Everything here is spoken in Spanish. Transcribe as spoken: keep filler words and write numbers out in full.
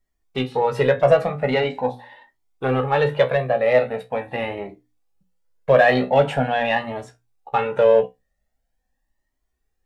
Tipo, si le pasas un periódico, lo normal es que aprenda a leer después de por ahí ocho o nueve años. Cuando